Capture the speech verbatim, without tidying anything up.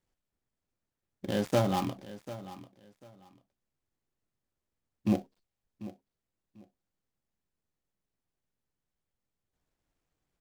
يا سهل عامة، يا سهل عامة، يا سهل عامة. موت. موت. موت.